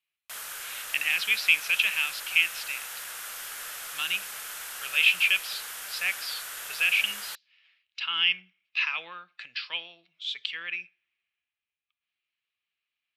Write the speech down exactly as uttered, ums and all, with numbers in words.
And as we've seen, such a house can't stand. Money, relationships, sex, possessions, time, power, control, security.